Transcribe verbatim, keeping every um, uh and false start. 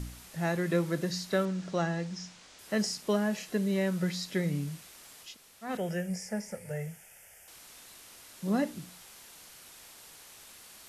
pattered over the stone flags, and splashed in the amber stream. She rattled incessantly. What?